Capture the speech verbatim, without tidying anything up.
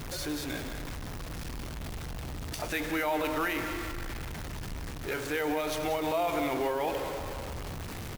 isn't it? I think we all agree. If there was more love in the world,